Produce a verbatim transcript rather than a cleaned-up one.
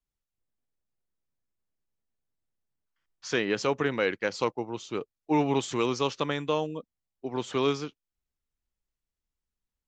Sim, esse é o primeiro, que é só com o Bruce Willis. O Bruce Willis, eles também dão. O Bruce Willis,